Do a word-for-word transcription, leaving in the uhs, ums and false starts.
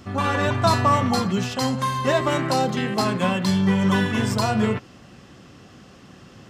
quarenta palmos do chão, levantar devagarinho, não pisar meu